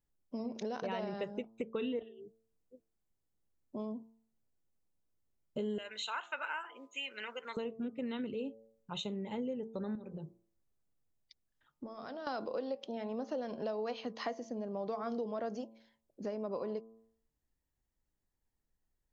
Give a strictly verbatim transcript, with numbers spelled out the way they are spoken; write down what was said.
مم. لا ده. يعني انت سبت كل ال... مم. ال- مش عارفة بقى انت من وجهة نظرك ممكن نعمل ايه عشان نقلل التنمر ده؟ ما انا بقولك يعني مثلا لو واحد حاسس ان الموضوع عنده مرضي، زي ما بقولك